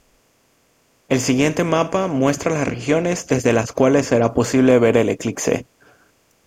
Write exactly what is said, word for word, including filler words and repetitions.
El siguiente mapa muestra las regiones desde las cuales será posible ver el eclipse.